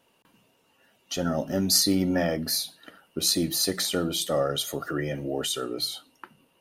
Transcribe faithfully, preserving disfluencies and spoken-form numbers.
General M C Meigs received six service stars for Korean War service.